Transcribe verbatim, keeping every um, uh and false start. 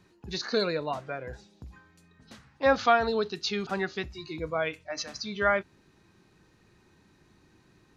which is clearly a lot better. And finally, with the two hundred fifty gigabyte S S D drive,